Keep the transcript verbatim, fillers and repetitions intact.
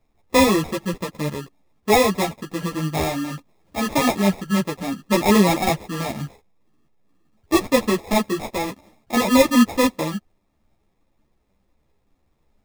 very sophisticated, well adjusted to his environment, and somewhat less significant than anyone else he knows. This was his selfish state, and it made him cheerful.